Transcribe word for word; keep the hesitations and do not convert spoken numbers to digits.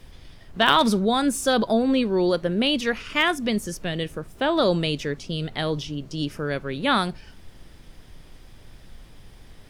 Valve's one sub-only rule at the Major has been suspended for fellow Major team L G D Forever Young,